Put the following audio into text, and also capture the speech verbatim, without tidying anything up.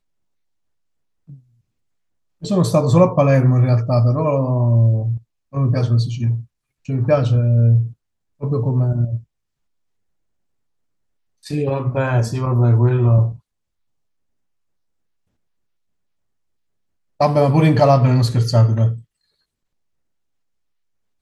Io sono stato solo a Palermo in realtà, però, però mi piace la Sicilia. Cioè, mi piace proprio come... Sì, vabbè, sì, vabbè, quello... Vabbè, ma pure in Calabria non scherzate, dai.